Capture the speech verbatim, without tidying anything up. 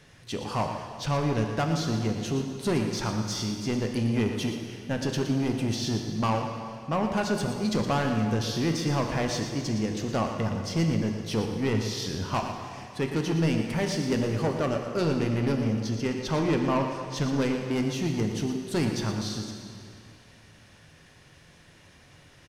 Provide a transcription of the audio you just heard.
九号超越了当时演出最长期间的音乐剧。那这出音乐剧是《猫》，猫它是从一九八二年的十月七号开始，一直演出到两千年的九月十号。所以歌剧魅影开始演了以后，到了二零零六年直接超越《猫》，成为连续演出最长时